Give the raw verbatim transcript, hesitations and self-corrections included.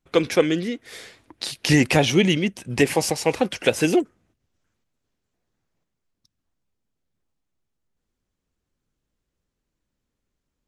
comme Tchouaméni, qui, qui, qui a joué limite défenseur central toute la saison.